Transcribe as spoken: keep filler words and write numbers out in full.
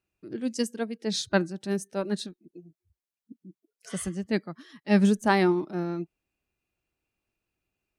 ludzie zdrowi też bardzo często, znaczy w zasadzie tylko, wrzucają